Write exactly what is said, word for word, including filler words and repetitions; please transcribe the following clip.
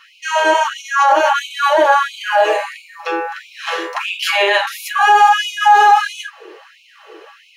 We can't fly.